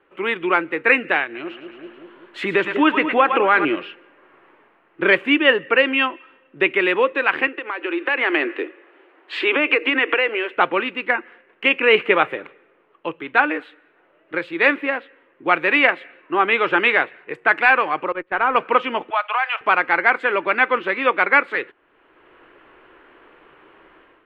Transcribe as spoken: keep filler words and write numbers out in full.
construir durante treinta años, si después de cuatro años recibe el premio de que le vote la gente mayoritariamente, si ve que tiene premio esta política, ¿qué creéis que va a hacer? ¿Hospitales? ¿Residencias? ¿Guarderías? No, amigos y amigas, está claro, aprovechará los próximos cuatro años para cargarse lo que no ha conseguido cargarse.